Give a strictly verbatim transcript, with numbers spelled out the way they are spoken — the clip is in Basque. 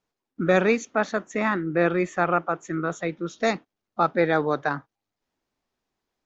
Berriz pasatzean berriz harrapatzen bazaituzte, paper hau bota.